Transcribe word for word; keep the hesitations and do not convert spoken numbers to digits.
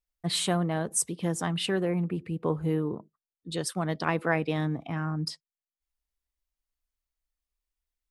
show notes because I'm sure there are going to be people who just want to dive right in and